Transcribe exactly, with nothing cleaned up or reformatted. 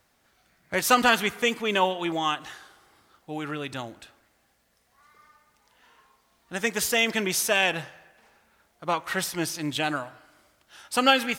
Right? Sometimes we think we know what we want, but we really don't. And I think the same can be said about Christmas in general. Sometimes we